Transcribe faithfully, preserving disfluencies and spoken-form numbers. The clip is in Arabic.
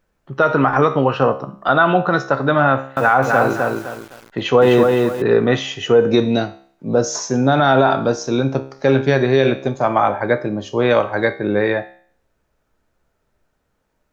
بتاعت المحلات مباشرة. انا ممكن استخدمها في عسل، في شوية مش شوية جبنة، بس ان انا لا، بس اللي انت بتتكلم فيها دي هي اللي بتنفع مع الحاجات المشوية والحاجات اللي هي